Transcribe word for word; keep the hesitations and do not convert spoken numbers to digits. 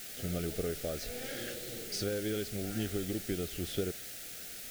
smo imali u prvoj fazi. Sve videli smo u njihovoj grupi da su sve